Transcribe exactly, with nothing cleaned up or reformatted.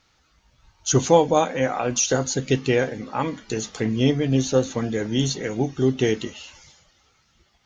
Zuvor war er als Staatssekretär im Amt des Premierministers von der Wies Eroglu tätig.